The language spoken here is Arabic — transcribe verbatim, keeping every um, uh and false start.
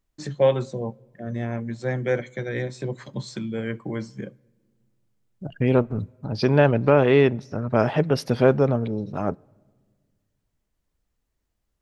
نسي خالص اهو، يعني مش زي امبارح كده، ايه سيبك في نص الكويز يعني. أخيرا عايزين نعمل بقى إيه. أنا بحب أستفاد أنا من القعدة.